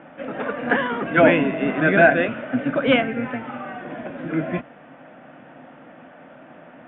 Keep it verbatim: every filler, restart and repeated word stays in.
Yo, wait, you gonna sing? Yeah, he's gonna sing.